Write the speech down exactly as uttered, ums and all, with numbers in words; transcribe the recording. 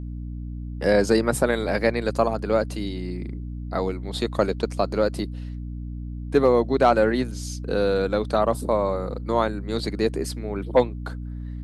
آه، زي مثلا الأغاني اللي طالعة دلوقتي أو الموسيقى اللي بتطلع دلوقتي تبقى موجودة على الريلز. آه، لو تعرفها، نوع الميوزك ديت اسمه الفونك.